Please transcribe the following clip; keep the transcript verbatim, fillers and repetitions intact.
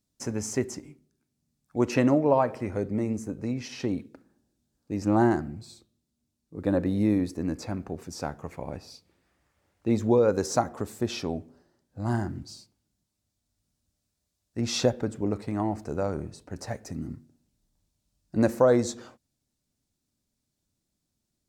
to the city, which in all likelihood means that these sheep, these lambs, were going to be used in the temple for sacrifice. These were the sacrificial lambs. These shepherds were looking after those, protecting them. And the phrase,